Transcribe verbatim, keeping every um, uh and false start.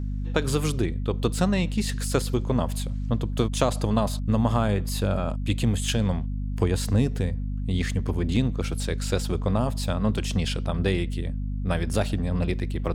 Так завжди. Тобто це не якийсь ексцес виконавця. Ну, тобто часто в нас намагаються якимось чином пояснити їхню поведінку, що це ексцес виконавця. Ну, точніше, там деякі навіть західні аналітики